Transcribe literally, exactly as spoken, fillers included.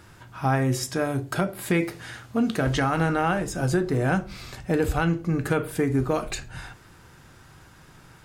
heißt äh, köpfig und Gajanana ist also der elefantenköpfige Gott.